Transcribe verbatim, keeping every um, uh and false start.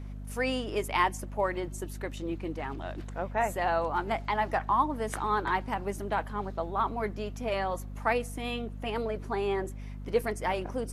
free is ad-supported subscription you can download. Okay. So, um, that, and I've got all of this on i pad wisdom dot com with a lot more details, pricing, family plans, the difference. I include